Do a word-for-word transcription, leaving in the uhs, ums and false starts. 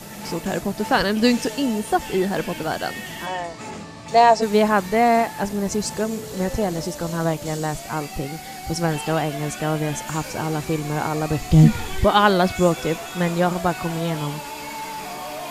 stort Harry Potter-fan. Eller du är inte så insatt i Harry Potter-världen? Nej. Nej, alltså vi hade, alltså mina syskon, mina tre syskon har verkligen läst allting på svenska och engelska och vi har haft alla filmer och alla böcker på alla språk typ. Men jag har bara kommit igenom